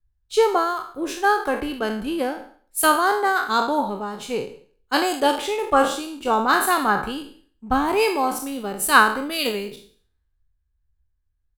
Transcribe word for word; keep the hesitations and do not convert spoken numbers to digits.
જેમાં ઉષ્ણકટિબંધીય સવાન્ના આબોહવા છે અને દક્ષિણ પશ્ચિમ ચોમાસામાંથી ભારે મોસમી વરસાદ મેળવે છે.